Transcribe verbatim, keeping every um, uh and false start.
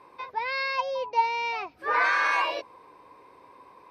Friday. Friday.